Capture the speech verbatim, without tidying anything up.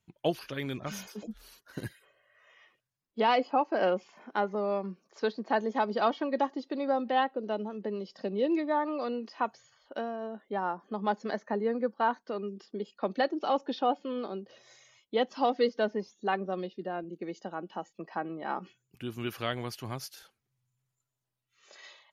aufsteigenden Ast? Ja, ich hoffe es. Also zwischenzeitlich habe ich auch schon gedacht, ich bin über den Berg und dann bin ich trainieren gegangen und habe es äh, ja nochmal zum Eskalieren gebracht und mich komplett ins Aus geschossen und jetzt hoffe ich, dass ich langsam mich wieder an die Gewichte rantasten kann, ja. Dürfen wir fragen, was du hast?